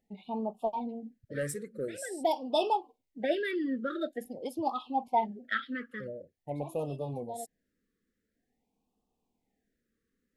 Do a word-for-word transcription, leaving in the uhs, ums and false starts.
محمد فهمي. العسيلي كويس. دا- دايما دايما بغلط في اسمه اسمه احمد فهمي. احمد فهمي. آه، محمد فهمي ده الممثل.